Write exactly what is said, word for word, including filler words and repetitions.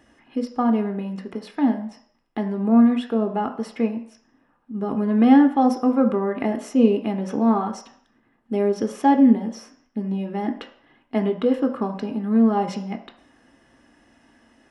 His body remains with his friends, and the mourners go about the streets. But when a man falls overboard at sea and is lost, there is a suddenness in the event and a difficulty in realizing it.